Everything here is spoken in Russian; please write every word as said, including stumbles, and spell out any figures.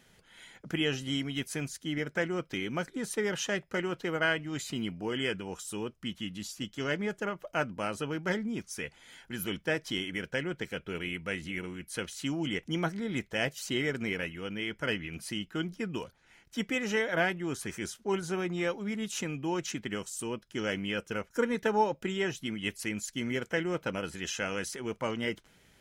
Прежде медицинские вертолеты могли совершать полеты в радиусе не более двухсот пятидесяти километров от базовой больницы. В результате вертолеты, которые базируются в Сеуле, не могли летать в северные районы провинции Кёнги-до. Теперь же радиус их использования увеличен до четырехсот километров. Кроме того, прежде медицинским вертолетам разрешалось выполнять